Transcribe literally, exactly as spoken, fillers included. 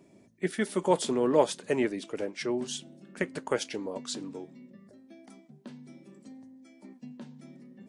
If you've forgotten or lost any of these credentials, click the question mark symbol.